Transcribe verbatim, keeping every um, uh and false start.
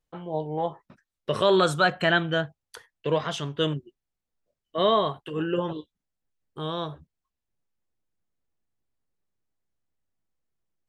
عم والله. تخلص بقى الكلام ده، تروح عشان تمضي. اه تقول لهم. اه